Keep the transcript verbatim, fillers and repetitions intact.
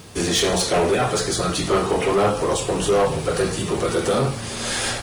des échéances calendaires parce qu'elles sont un petit peu incontournables pour leurs sponsors, pour patati, pour patata.